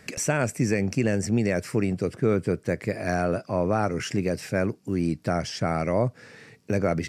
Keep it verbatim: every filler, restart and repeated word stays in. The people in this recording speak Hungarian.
száztizenkilenc milliárd forintot költöttek el a Városliget felújítására, legalábbis